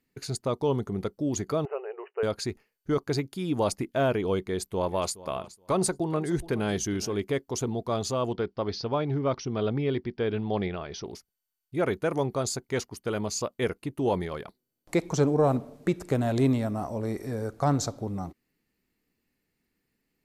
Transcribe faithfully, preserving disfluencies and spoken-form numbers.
tuhatyhdeksänsataakolmekymmentäkuusi kansanedustajaksi, hyökkäsi kiivaasti äärioikeistoa vastaan. Kansakunnan yhtenäisyys oli Kekkosen mukaan saavutettavissa vain hyväksymällä mielipiteiden moninaisuus. Jari Tervon kanssa keskustelemassa Erkki Tuomioja. Kekkosen uran pitkänä linjana oli kansakunnan